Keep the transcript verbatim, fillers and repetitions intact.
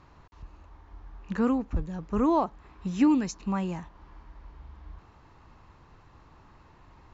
группа добро юность моя